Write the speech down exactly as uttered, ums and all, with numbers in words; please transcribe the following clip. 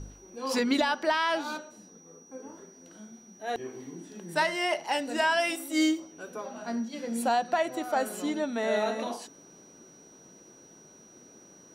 J'ai mis la plage. Ça y est, Andy a réussi. Attends. Ça n'a pas été facile, mais... Euh,